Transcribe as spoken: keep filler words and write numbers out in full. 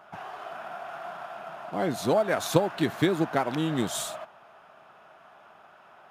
Mas olha só o que fez o Carlinhos.